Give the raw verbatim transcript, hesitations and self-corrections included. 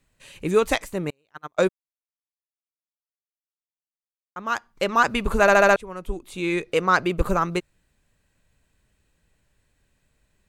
If you're texting me and I'm open, I might, it might be because I don't actually want to talk to you. It might be because I'm busy.